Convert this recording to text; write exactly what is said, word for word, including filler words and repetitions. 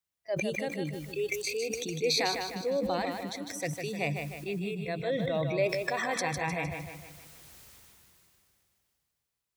कभी कभी एक छेद की दिशा दो बार झुक सकती है। इन्हें डबल डॉगलेग कहा जाता है।